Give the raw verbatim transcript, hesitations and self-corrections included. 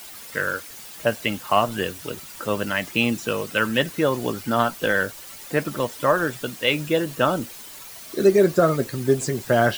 after testing positive with COVID nineteen. So their midfield was not their typical starters, but they get it done. Yeah, they get it done in a convincing fashion.